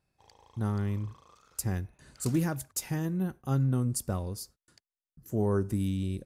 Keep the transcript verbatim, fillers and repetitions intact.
nine, ten. So we have ten unknown spells for the